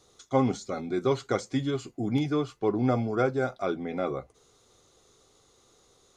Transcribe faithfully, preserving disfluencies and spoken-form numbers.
Constan de dos castillos unidos por una muralla almenada.